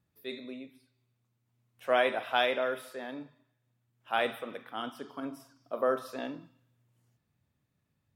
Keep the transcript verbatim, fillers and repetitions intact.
fig leaves, try to hide our sin, hide from the consequence of our sin.